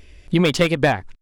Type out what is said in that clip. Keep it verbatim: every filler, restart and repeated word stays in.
You may take it back.